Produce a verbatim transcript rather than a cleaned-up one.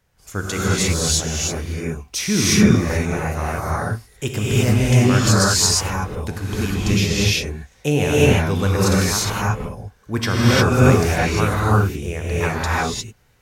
For degraders like you, two are a companion to Marx's Capital, the complete edition, and, and the limits to Capital, which are both by Harvey and Howdy.